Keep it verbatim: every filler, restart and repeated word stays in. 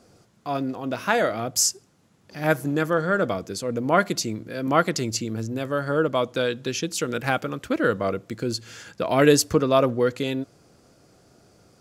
on, on the higher ups have never heard about this, or the marketing uh, marketing team has never heard about the, the shitstorm that happened on Twitter about it, because the artists put a lot of work in.